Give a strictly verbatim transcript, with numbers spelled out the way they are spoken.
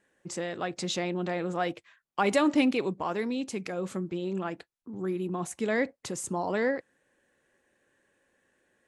to like to Shane one day, it was like, I don't think it would bother me to go from being like really muscular to smaller.